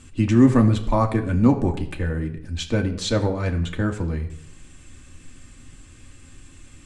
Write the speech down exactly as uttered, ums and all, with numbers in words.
He drew from his pocket a notebook he carried and studied several items carefully.